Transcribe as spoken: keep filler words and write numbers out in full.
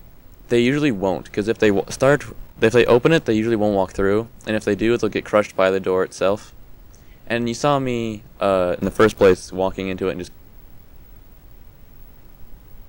they usually won't, because if they start, if they open it, they usually won't walk through, and if they do, they'll get crushed by the door itself. And you saw me uh, in the first place walking into it and just